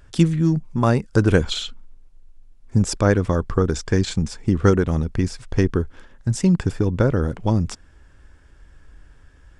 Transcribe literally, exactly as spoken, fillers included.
give you my address." In spite of our protestations, he wrote it on a piece of paper and seemed to feel better at once.